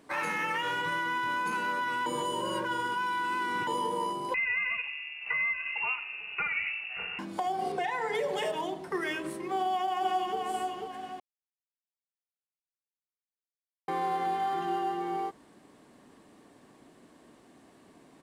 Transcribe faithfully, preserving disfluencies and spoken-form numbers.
Oh, merry little Christmas.